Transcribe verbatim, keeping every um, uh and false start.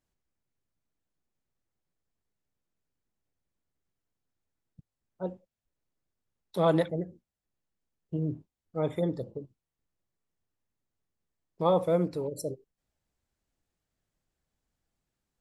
اه ن- ن- اه فهمتك. اه فهمت وصل.